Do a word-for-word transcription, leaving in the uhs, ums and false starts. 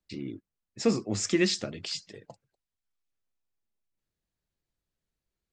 し、そうそう、お好きでした、歴史って。